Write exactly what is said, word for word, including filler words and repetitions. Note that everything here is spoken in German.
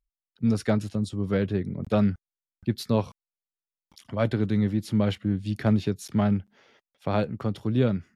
um das Ganze dann zu bewältigen. Und dann gibt es noch weitere Dinge, wie zum Beispiel, wie kann ich jetzt mein Verhalten kontrollieren?